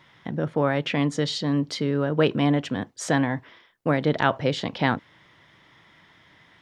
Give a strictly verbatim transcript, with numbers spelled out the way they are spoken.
before I transitioned to a weight management center where I did outpatient count.